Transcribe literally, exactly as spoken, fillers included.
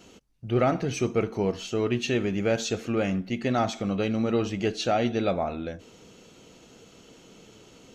Durante il suo percorso riceve diversi affluenti che nascono dai numerosi ghiacciai della valle.